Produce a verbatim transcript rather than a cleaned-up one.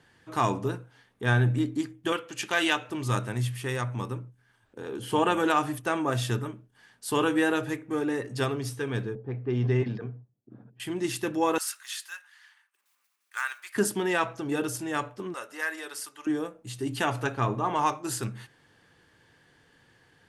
kaldı. Yani il- ilk dört buçuk ay yattım zaten. Hiçbir şey yapmadım. Ee, sonra böyle hafiften başladım. Sonra bir ara pek böyle canım istemedi. Pek de iyi değildim. Şimdi işte bu ara sıkıştı. Yani bir kısmını yaptım, yarısını yaptım da diğer yarısı duruyor. İşte iki hafta kaldı ama haklısın.